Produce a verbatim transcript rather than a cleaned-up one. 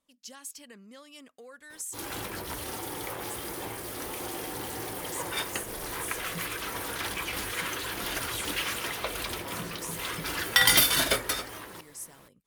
We just hit a million orders. You're selling.